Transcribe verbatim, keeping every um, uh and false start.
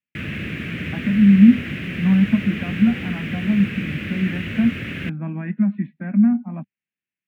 Aquest límit no és aplicable en el cas de distribució directa des del vehicle cisterna a la